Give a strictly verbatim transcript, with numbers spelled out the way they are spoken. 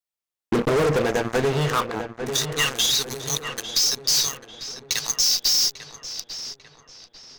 La parole est à Madame Valérie Rameau, ingénieure de sept cent quarante-six.